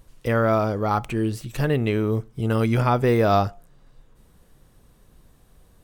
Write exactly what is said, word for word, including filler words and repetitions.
era Raptors, you kind of knew, you know, you have a uh,